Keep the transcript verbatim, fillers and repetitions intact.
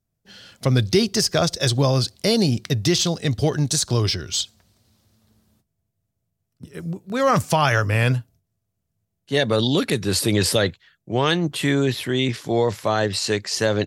from the date discussed as well as any additional important disclosures. We're on fire, man. Yeah, but look at this thing. It's like one, two, three, four, five, six, seven,